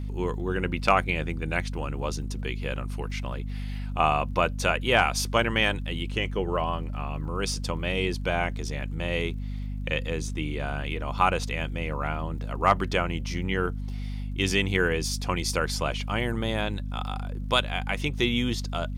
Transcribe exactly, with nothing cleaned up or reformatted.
we're, we're going to be talking, I think the next one wasn't a big hit, unfortunately. Uh, but uh, yeah, Spider-Man, you can't go wrong. Uh, Marissa Tomei is back as Aunt May, as the uh, you know hottest Aunt May around. Uh, Robert Downey Junior is in here as Tony Stark slash Iron Man. Uh, but I think they used a,